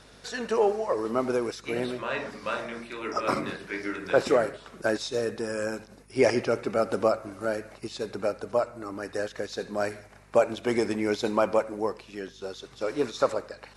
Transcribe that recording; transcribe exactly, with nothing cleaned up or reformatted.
Into a war. Remember they were screaming? Yes, my, my nuclear button is bigger than this. That's right. I said, uh, yeah, he talked about the button, right? He said about the button on my desk. I said, my button's bigger than yours and my button works, yours doesn't. So, you know, stuff like that.